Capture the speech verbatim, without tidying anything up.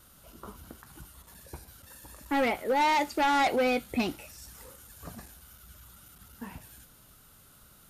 Alright, let's write with pink.